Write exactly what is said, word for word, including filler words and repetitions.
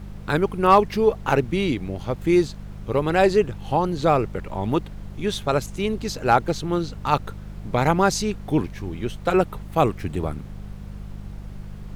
امیُک ناو چھُ عربی محفظ رومنایزڈ ہون زال پٮ۪ٹھٕ آمُت یُس فلسطین کِس علاقس منٛز اکھ بارہماسی کُل چھُ یُس تلخ پھل چھُ دِوان۔